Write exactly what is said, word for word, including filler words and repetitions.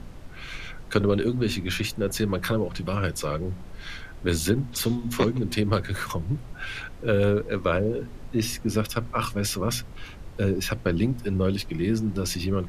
könnte man irgendwelche Geschichten erzählen, man kann aber auch die Wahrheit sagen. Wir sind zum folgenden Thema gekommen, äh, weil ich gesagt habe, ach, weißt du was, äh, ich habe bei LinkedIn neulich gelesen, dass sich jemand